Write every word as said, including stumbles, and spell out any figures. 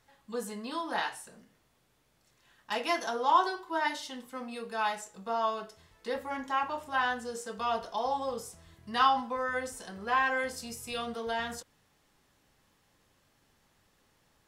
with a new lesson. I get a lot of questions from you guys about different type of lenses, about all those numbers and letters you see on the lens.